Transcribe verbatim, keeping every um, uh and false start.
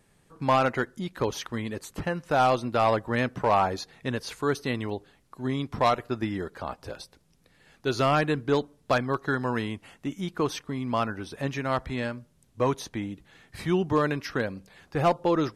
Monitor EcoScreen its ten thousand dollar grand prize in its first annual Green Product of the Year contest. Designed and built by Mercury Marine, the EcoScreen monitors engine R P M, boat speed, fuel burn, and trim to help boaters